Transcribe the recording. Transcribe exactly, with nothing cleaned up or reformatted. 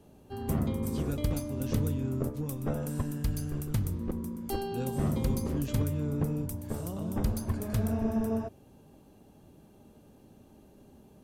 qui va par la joyeux bois vert, le rendre plus joyeux.